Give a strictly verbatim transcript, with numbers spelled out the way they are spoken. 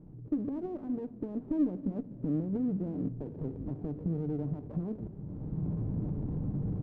to better understand homelessness in the region. Okay, the whole community will have count.